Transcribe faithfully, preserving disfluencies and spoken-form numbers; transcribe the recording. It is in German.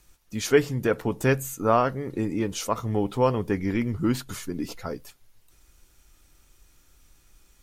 Die Schwächen der Potenz lagen in ihren schwachen Motoren und der geringen Höchstgeschwindigkeit.